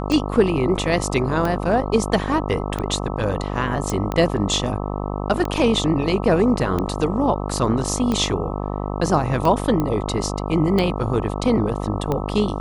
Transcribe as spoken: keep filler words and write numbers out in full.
Equally interesting, however, is the habit which the bird has in Devonshire of occasionally going down to the rocks on the seashore, as I have often noticed in the neighbourhood of Teignmouth and Torquay.